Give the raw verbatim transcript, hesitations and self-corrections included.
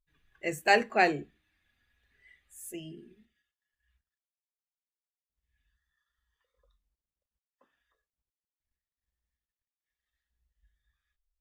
Es tal cual. Sí.